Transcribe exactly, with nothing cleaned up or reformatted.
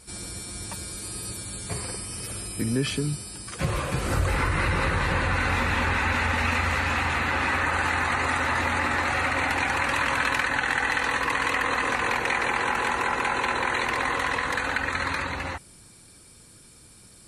Ignition.